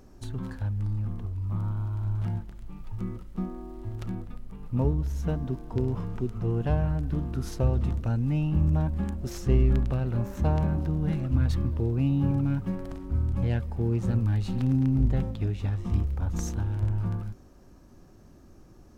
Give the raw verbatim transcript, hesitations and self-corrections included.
Su caminho do mar. Moça do corpo dourado do sol de Ipanema, o seu balançado é mais que um poema, é a coisa mais linda que eu já vi passar.